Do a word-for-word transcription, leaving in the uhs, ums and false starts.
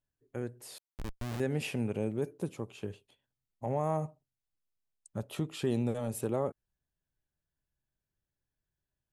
Evet, demişimdir elbette çok şey. Ama ya Türk şeyinde mesela